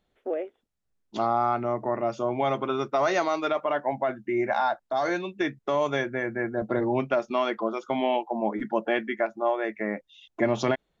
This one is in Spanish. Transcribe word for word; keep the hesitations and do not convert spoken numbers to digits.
Fue. Ah, no, con razón. Bueno, pero te estaba llamando era para compartir. Ah, estaba viendo un TikTok de, de, de, de preguntas, ¿no? De cosas como, como hipotéticas, ¿no? De que, que no suelen